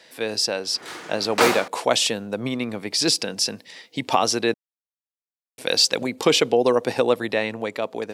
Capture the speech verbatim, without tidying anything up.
as as a way to question the meaning of existence, and he posited that we push a boulder up a hill every day and wake up with it.